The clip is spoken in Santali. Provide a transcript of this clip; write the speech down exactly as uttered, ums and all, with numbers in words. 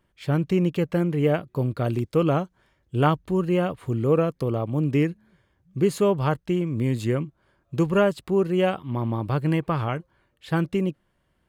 ᱥᱟᱱᱛᱤᱱᱤᱠᱮᱛᱚᱱ ᱨᱮᱭᱟᱜ ᱠᱚᱝᱠᱟᱞᱤ ᱛᱚᱞᱟ, ᱞᱟᱵᱷᱯᱩᱨ ᱨᱮᱭᱟᱜ ᱯᱷᱩᱞᱞᱚᱨᱟ ᱛᱚᱞᱟ ᱢᱚᱱᱫᱤᱨ, ᱵᱤᱥᱥᱚᱵᱷᱟᱨᱚᱛᱤ ᱢᱤᱭᱩᱡᱤᱭᱟᱢ, ᱫᱩᱵᱨᱟᱡᱯᱩᱨ ᱨᱮᱭᱟᱜ ᱢᱟᱢᱟ ᱵᱷᱟᱜᱽᱱᱮ ᱯᱟᱦᱟᱲ, ᱥᱟᱱᱛᱤᱱᱤᱠᱮᱛᱚᱱ